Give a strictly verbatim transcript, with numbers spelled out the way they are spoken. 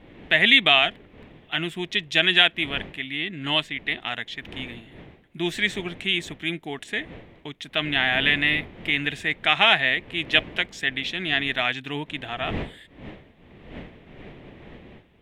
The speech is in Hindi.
पहली बार अनुसूचित जनजाति वर्ग के लिए नौ सीटें आरक्षित की गई हैं। दूसरी सुर्खी सुप्रीम कोर्ट से। उच्चतम न्यायालय ने केंद्र से कहा है कि जब तक सेडिशन यानी राजद्रोह की धारा